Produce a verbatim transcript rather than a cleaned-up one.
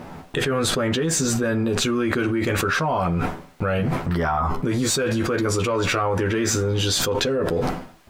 if everyone's playing Jaces, then it's a really good weekend for Tron, right? Yeah. Like you said, you played against the Jolly Tron with your Jaces and it just felt terrible.